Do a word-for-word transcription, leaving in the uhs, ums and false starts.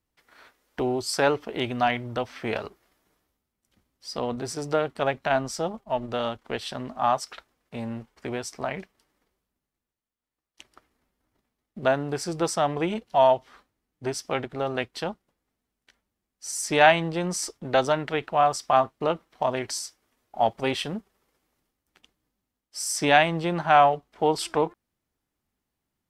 to self-ignite the fuel. So this is the correct answer of the question asked in previous slide. Then this is the summary of this particular lecture. C I engines doesn't require spark plug for its operation. C I engine have four stroke